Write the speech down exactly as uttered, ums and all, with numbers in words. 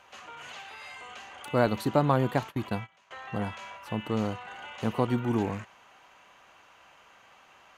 Voilà, donc c'est pas Mario Kart huit, hein. Voilà, c'est un peu... Il y a encore du boulot, hein.